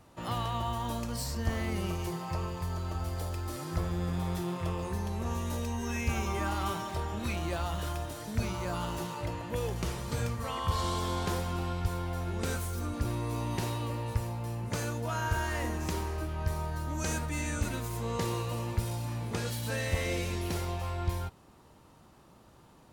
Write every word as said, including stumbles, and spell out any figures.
All the same, mm, we are, we are, we are, whoa, we're wrong, we're fools, we're wise, we're beautiful, we're fake.